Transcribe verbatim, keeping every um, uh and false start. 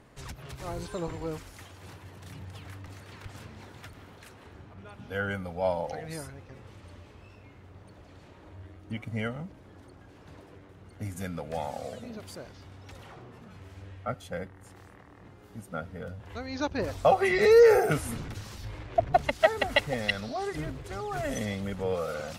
Oh, I just fell off a wheel. They're in the walls. I can hear him. I can. You can hear him? He's in the wall. He's upstairs. I checked. He's not here. No, he's up here. Oh, he is! Anakin, what are you doing, me boy?